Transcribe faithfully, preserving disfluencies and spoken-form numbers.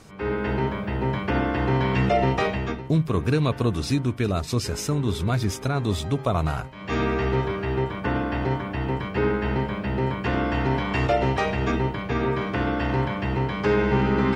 Um programa produzido pela Associação dos Magistrados do Paraná.